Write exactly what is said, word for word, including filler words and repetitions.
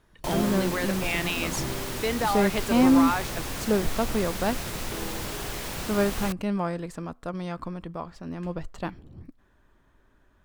Only wear the panties. Finn Balor hits a barrage of... sluta på jobbet. Så var ju tanken var ju liksom att ja, men jag kommer tillbaka sen, jag mår bättre.